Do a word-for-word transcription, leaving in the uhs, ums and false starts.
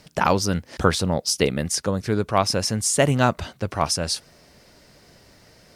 thousand personal statements going through the process and setting up the process.